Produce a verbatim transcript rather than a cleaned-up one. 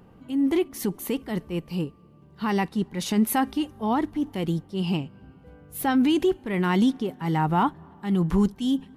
इंद्रिक सुख से करते थे। हालांकि प्रशंसा के और भी तरीके हैं। संवेदी प्रणाली के अलावा अनुभूति,